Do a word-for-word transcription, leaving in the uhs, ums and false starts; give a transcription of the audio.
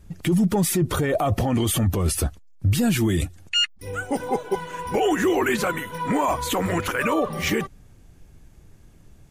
que vous pensez prêt à prendre son poste. Bien joué. Oh, oh, oh. Bonjour les amis, moi sur mon traîneau, j'ai